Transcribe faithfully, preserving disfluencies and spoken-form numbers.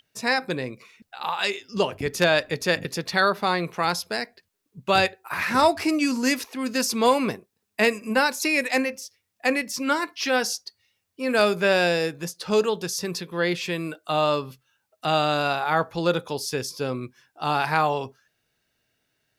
it's happening. I look, it's a it's a it's a terrifying prospect, but how can you live through this moment and not see it? And it's and it's not just, you know, the this total disintegration of uh, our political system, uh, how